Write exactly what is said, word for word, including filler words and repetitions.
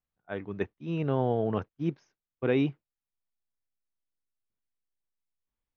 ¿Algún destino, unos tips por ahí?